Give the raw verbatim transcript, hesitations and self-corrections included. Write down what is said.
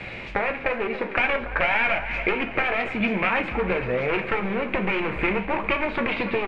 pode fazer isso. O cara é um cara, ele parece demais com o Dedé. Ele foi muito bem no filme. Por que não substituir